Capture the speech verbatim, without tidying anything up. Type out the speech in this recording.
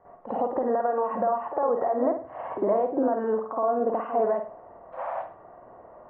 تحط اللبن واحده واحده وتقلب لغايه ما القوام بتاعها يبقى